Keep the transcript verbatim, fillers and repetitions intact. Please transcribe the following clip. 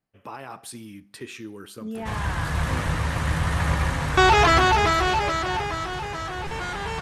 biopsy tissue or something. Yeah.